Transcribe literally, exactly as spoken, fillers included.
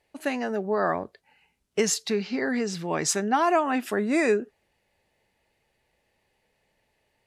thing in the world is to hear his voice, and not only for you,